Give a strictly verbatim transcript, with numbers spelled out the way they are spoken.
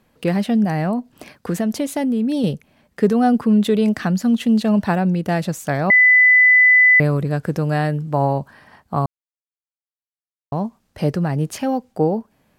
하셨나요? 구삼칠사 님이 그동안 굶주린 감성 충전 바랍니다 하셨어요. 네, 우리가 그동안 뭐 어, 어, 배도 많이 채웠고